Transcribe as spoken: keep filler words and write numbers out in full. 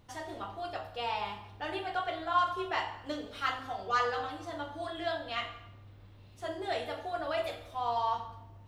ฉันถึงมาพูดกับแกแล้วนี่มันก็เป็นรอบที่แบบหนึ่งพันของวันแล้วมั้งที่ฉันมาพูดเรื่องเนี้ยฉันเหนื่อยจะพูดนะเว้ยเจ็บคอ